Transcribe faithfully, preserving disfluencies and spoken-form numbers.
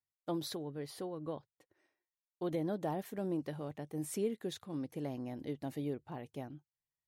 De sover så gott. Och det är nog därför de inte hört att en cirkus kommit till ängen utanför djurparken.